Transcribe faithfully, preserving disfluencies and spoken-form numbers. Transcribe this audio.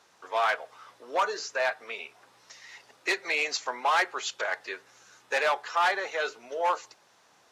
revival. What does that mean? It means, from my perspective, that Al-Qaeda has morphed